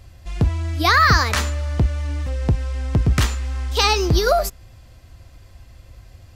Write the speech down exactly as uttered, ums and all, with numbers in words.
Yard. Can you